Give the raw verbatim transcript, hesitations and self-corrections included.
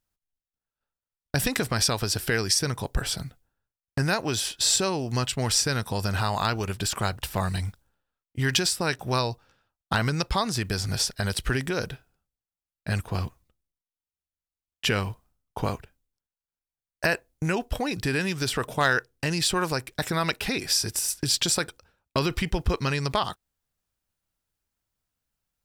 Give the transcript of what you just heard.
I think of myself as a fairly cynical person, and that was so much more cynical than how I would have described farming. You're just like, well, I'm in the Ponzi business, and it's pretty good. End quote. Joe, quote, at no point did any of this require any sort of like economic case. It's it's just like other people put money in the box.